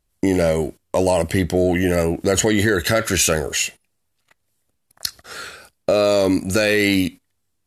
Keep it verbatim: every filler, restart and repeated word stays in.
you know, a lot of people, you know, that's why you hear country singers. Um, they